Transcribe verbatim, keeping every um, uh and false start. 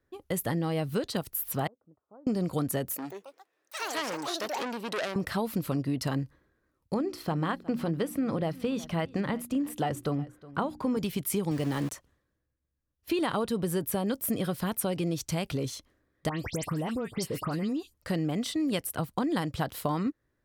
ist ein neuer Wirtschaftszweig mit folgenden Grundsätzen: Teilen statt individuellem Kaufen von Gütern und Vermarkten von Wissen oder Fähigkeiten als Dienstleistung, auch Kommodifizierung genannt. Viele Autobesitzer nutzen ihre Fahrzeuge nicht täglich. Dank der Collaborative Economy können Menschen jetzt auf Online-Plattformen